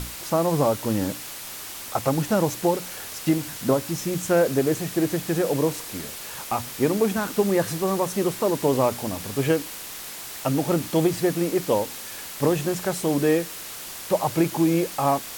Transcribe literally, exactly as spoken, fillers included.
psáno v zákoně a tam už ten rozpor s tím dva tisíce devět set čtyřicet čtyři je obrovský. A jenom možná k tomu, jak se to tam vlastně dostalo do toho zákona, protože a mimochodem to vysvětlí i to, proč dneska soudy to aplikují a